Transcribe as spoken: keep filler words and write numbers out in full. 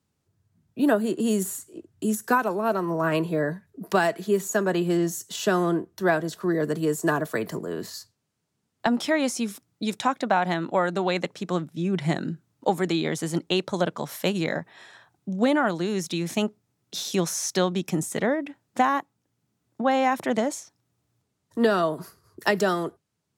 you know, he, he's he's got a lot on the line here, but he is somebody who's shown throughout his career that he is not afraid to lose. I'm curious, you've you've talked about him, or the way that people have viewed him over the years as an apolitical figure. Win or lose, do you think he'll still be considered that way after this? No, I don't.